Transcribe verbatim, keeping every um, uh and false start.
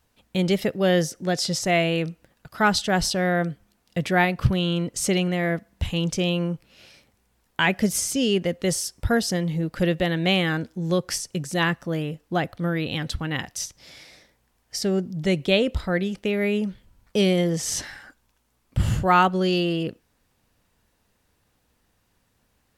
And if it was, let's just say, a cross-dresser, a drag queen sitting there painting, I could see that this person who could have been a man looks exactly like Marie Antoinette. So the gay party theory is probably